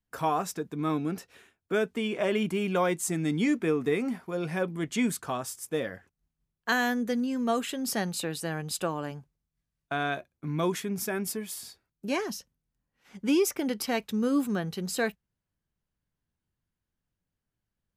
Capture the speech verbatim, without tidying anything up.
cost at the moment, but the L E D lights in the new building will help reduce costs there. And the new motion sensors they're installing? Uh, motion sensors? Yes. These can detect movement in certain